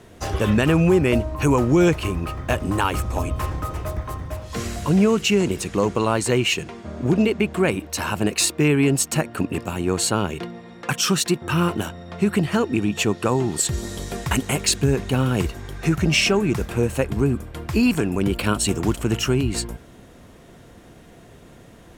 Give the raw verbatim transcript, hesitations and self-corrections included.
the men and women who are working at knife point. On your journey to globalisation, wouldn't it be great to have an experienced tech company by your side? A trusted partner who can help you reach your goals? An expert guide who can show you the perfect route, even when you can't see the wood for the trees?